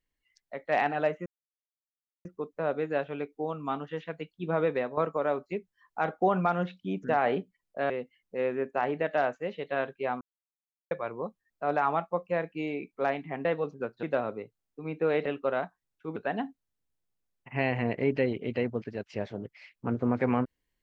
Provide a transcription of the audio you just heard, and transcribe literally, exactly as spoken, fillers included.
একটা অ্যানালাইসিস করতে হবে যে আসলে কোন মানুষের সাথে কিভাবে ব্যবহার করা উচিত, আর কোন মানুষ কি চাই, যে চাহিদাটা আছে সেটা আর কি আমরা পারবো। তাহলে আমার পক্ষে আর কি ক্লায়েন্ট হ্যান্ডাই বলতে চাচ্ছ, সুবিধা হবে। তুমি তো এটেল করা সুবিধা, তাই না? হ্যাঁ হ্যাঁ, এইটাই এইটাই বলতে চাচ্ছি আসলে। মানে তোমাকে